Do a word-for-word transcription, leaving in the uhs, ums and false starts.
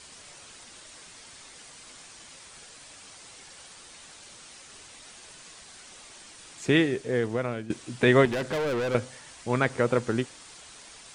Sí, eh, bueno, te digo, yo acabo de ver una que otra película